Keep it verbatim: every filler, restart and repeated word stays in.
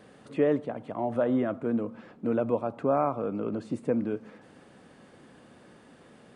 Qui a, qui a envahi un peu nos, nos laboratoires, nos, nos systèmes de,